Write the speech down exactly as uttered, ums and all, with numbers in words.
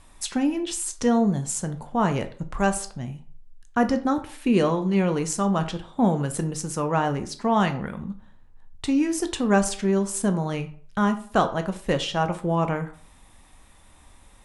Strange stillness and quiet oppressed me. I did not feel nearly so much at home as in Missus O'Reilly's drawing-room. To use a terrestrial simile, I felt like a fish out of water.